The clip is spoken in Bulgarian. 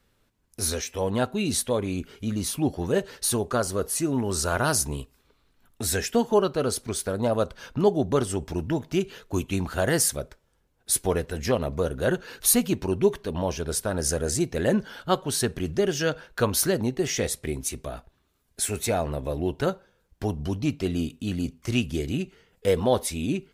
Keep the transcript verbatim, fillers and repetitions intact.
Защо някои истории или слухове се оказват силно заразни? Защо хората разпространяват много бързо продукти, които им харесват? Според Джона Бъргър, всеки продукт може да стане заразителен, ако се придържа към следните шест принципа. Социална валута, подбудители или тригери, емоции,